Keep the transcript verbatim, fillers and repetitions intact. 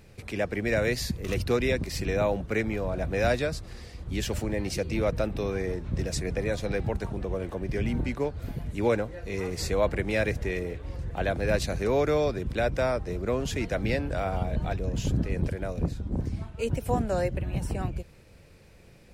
Es que la primera vez en la historia que se le daba un premio a las medallas, y eso fue una iniciativa tanto de, de la Secretaría Nacional de Deportes junto con el Comité Olímpico, y bueno, eh, se va a premiar este, a las medallas de oro, de plata, de bronce y también a, a los este, entrenadores. Este fondo de premiación que